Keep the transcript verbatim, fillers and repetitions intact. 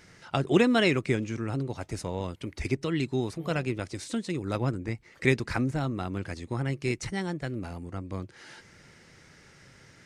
아, 오랜만에 이렇게 연주를 하는 것 같아서 좀 되게 떨리고 손가락이 막 수전증이 올라고 하는데 그래도 감사한 마음을 가지고 하나님께 찬양한다는 마음으로 한번